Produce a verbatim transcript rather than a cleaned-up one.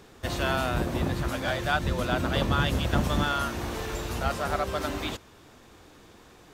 Siya, hindi na siya kagaya dati, wala na kayo makikita ang mga nasa harapan ng beach.